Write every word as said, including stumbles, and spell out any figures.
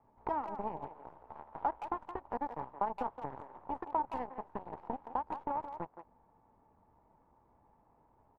Down here, a trusted edition by doctors is a confidential solution that is not